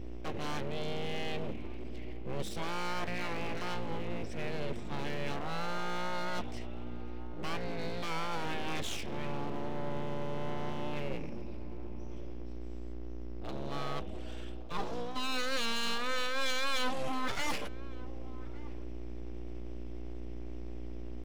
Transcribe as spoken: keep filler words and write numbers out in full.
آمين نسارع لهم في الخيرات بل لا يشعرون الله الله